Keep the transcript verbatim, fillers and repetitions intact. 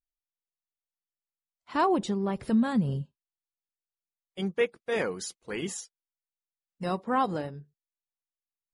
How would you like the money? In big bills, please. No problem.